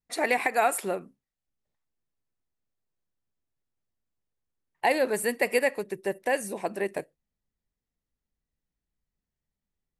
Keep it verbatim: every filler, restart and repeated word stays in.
مش عليها حاجة اصلا. ايوه بس انت كده كنت بتبتزه حضرتك.